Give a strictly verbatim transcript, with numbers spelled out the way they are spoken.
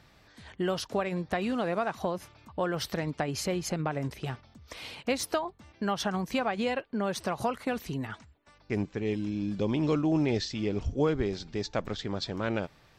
los cuarenta y uno de Badajoz o los treinta y seis en Valencia. Esto nos anunciaba ayer nuestro Jorge Olcina. Entre el domingo, lunes y el jueves de esta próxima semana